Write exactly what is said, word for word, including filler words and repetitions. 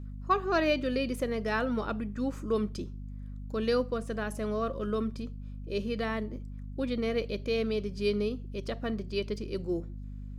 horhorejo leydi Sénégal mo Abdou Diouf lomti ko Léopold Sédar Senghor o lomti e hidande ujunere e temede jeenayyi e capanɗe jeetati e goho